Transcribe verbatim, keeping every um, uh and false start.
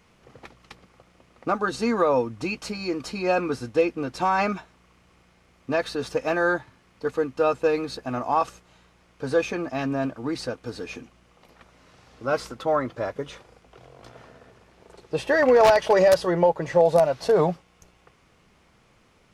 Number zero, D T and T M is the date and the time. Next is to enter different uh, things and an off position and then a reset position. So that's the touring package. The steering wheel actually has the remote controls on it too.